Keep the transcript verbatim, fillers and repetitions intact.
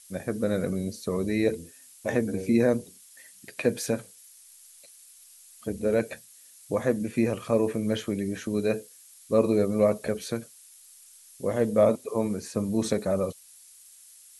بحب أنا من السعودية، بحب فيها الكبسة، خد بالك، وأحب فيها الخروف المشوي اللي بيشوه ده برضه بيعملوه على الكبسة، وأحب عندهم السمبوسك على